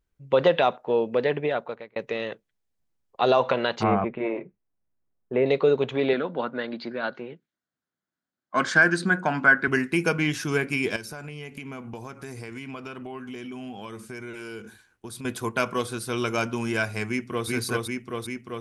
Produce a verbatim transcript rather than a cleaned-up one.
Budget आपको budget भी आपका क्या कहते हैं अलाउ करना चाहिए, हाँ। क्योंकि लेने को तो कुछ भी ले लो, बहुत महंगी चीजें आती हैं। और शायद इसमें कॉम्पैटिबिलिटी का भी इशू है कि ऐसा नहीं है कि मैं बहुत हैवी मदरबोर्ड ले लूं और फिर उसमें छोटा प्रोसेसर लगा दूं, या हैवी प्रोसेसर भी